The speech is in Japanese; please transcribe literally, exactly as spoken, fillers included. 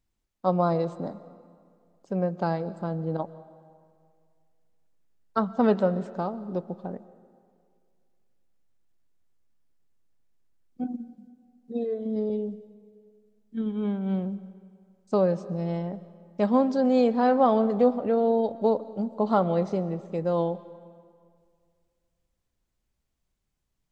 甘いですね。冷たい感じの。あ、食べたんですか？どこかで。うん。ええ。うんうんうん。そうですね。いや、本当に台湾おい、両、両、ご、んご飯も美味しいんですけど、